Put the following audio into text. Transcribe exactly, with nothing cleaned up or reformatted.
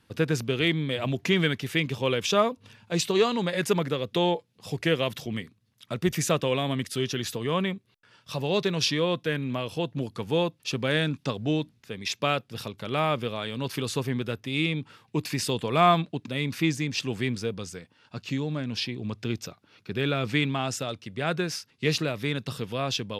לתת הסברים עמוקים ומקיפים ככל האפשר. ההיסטוריון הוא מעצם הגדרתו חוקר רב-תחומי. על פי תפיסת העולם המקצועית של היסטוריונים, חברות אנושיות הן מערכות מורכבות שבהן תרבות ומשפט וכלכלה ורעיונות פילוסופיים ודתיים ותפיסות עולם ותנאים פיזיים שלובים זה בזה. הקיום האנושי הוא מטריצה. כדי להבין מה עשה אלקיביאדס, יש להבין את החברה שבה